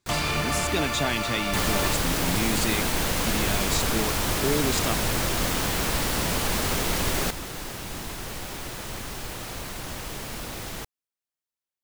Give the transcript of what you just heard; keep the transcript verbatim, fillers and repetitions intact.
This is going to change how you feel listening to music, video, sport, all the stuff.